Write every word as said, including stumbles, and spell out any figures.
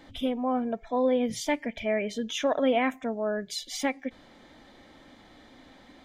became one of Napoleon's secretaries and shortly afterwards secretary